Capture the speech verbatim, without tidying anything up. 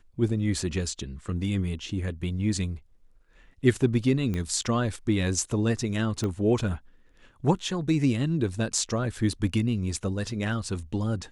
with a new suggestion from the image he had been using. If the beginning of strife be as the letting out of water, what shall be the end of that strife whose beginning is the letting out of blood?